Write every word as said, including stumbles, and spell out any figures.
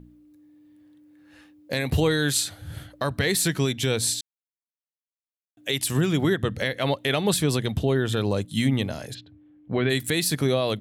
And employers are basically just, it's really weird, but it almost feels like employers are like unionized, where they basically all agree